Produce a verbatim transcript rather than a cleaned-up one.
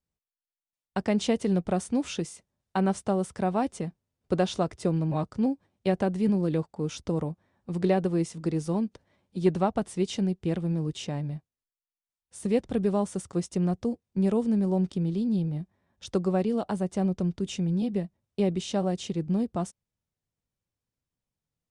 Окончательно проснувшись, она встала с кровати, подошла к темному окну и отодвинула легкую штору, вглядываясь в горизонт, едва подсвеченный первыми лучами. Свет пробивался сквозь темноту неровными ломкими линиями, что говорило о затянутом тучами небе и обещало очередной пас.